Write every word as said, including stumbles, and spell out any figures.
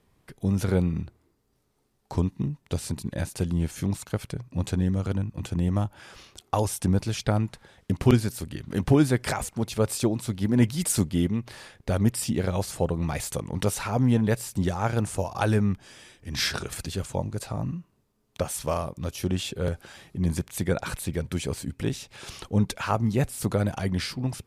unseren Kunden, das sind in erster Linie Führungskräfte, Unternehmerinnen, Unternehmer aus dem Mittelstand, Impulse zu geben. Impulse, Kraft, Motivation zu geben, Energie zu geben, damit sie ihre Herausforderungen meistern. Und das haben wir in den letzten Jahren vor allem in schriftlicher Form getan. Das war natürlich äh, in den siebzigern, achtzigern durchaus üblich und haben jetzt sogar eine eigene Schulungs-